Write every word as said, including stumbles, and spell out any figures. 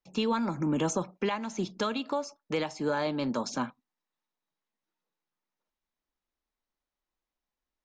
atestiguan los numerosos planos históricos de la ciudad de Mendoza.